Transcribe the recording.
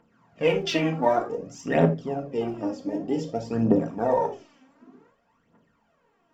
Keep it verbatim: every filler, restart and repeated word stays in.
Henching-Hua and Xia Jinping has met this person there know of.